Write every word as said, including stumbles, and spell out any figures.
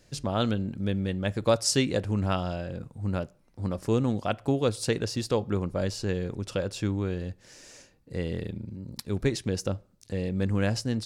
meget, men, men, men man kan godt se, at hun har, hun har, hun har fået nogle ret gode resultater. Sidste år blev hun faktisk uh, U treogtyve uh, uh, europæisk mester, uh, men hun er sådan en